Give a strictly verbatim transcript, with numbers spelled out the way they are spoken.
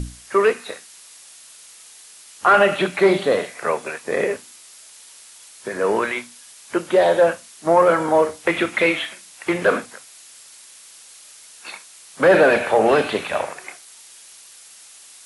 to riches. Uneducated progresses slowly to gather more and more education in the middle. Whether politically